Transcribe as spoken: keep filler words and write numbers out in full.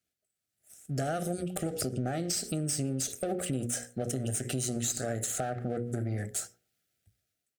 Daarom klopt het mijns inziens ook niet wat in de verkiezingsstrijd vaak wordt beweerd.